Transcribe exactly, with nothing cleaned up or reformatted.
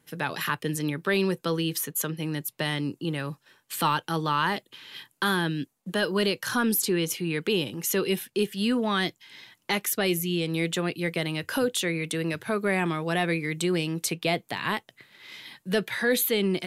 about what happens in your brain with beliefs. It's something that's been, you know, thought a lot. Um, but what it comes to is who you're being. So if if you want X Y Z and you're joint, you're getting a coach or you're doing a program or whatever you're doing to get that, the person